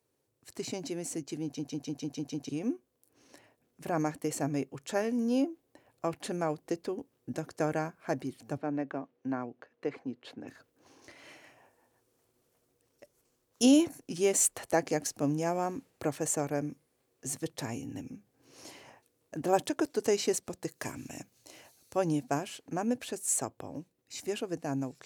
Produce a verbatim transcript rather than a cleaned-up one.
w tysiąc dziewięćset dziewięćdziesiątym w ramach tej samej uczelni otrzymał tytuł doktora habilitowanego nauk technicznych. I jest, tak jak wspomniałam, profesorem zwyczajnym. Dlaczego tutaj się spotykamy? Ponieważ mamy przed sobą świeżo wydaną